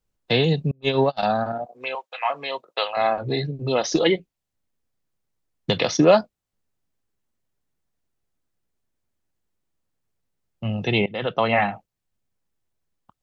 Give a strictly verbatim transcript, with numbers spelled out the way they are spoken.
Thế Miêu hả? Miêu cứ nói Miêu tưởng là cái Miêu là sữa chứ, tưởng kẹo sữa. Ừ, thế thì đấy là tôi nha.